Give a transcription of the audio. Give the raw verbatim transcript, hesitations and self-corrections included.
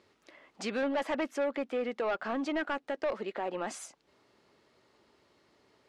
自分が差別を受けているとは感じなかったと振り返ります。